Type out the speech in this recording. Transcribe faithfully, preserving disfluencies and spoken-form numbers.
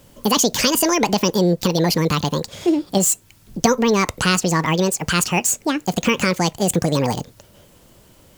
it's actually kind of similar but different in kind of the emotional impact, I think, mm-hmm. is don't bring up past resolved arguments or past hurts yeah. if the current conflict is completely unrelated.